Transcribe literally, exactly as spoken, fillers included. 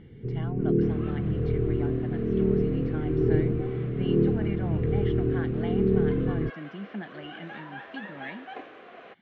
Town looks unlikely to reopen its doors anytime soon. The Tongariro National Park landmark closed indefinitely in early February.